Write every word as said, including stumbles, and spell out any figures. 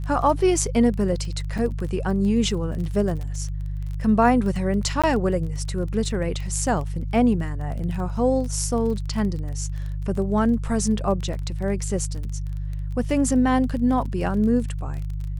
Her obvious inability to cope with the unusual and villainous, combined with her entire willingness to obliterate herself in any manner in her whole-souled tenderness for the one present object of her existence, were things a man could not be unmoved by,